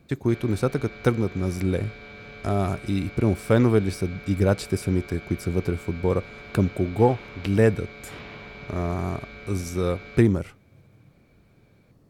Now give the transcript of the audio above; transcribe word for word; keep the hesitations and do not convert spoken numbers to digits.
които нещата като тръгнат на зле, а, и, и прямо фенове ли са играчите самите, които са вътре в отбора, към кого гледат а, за пример?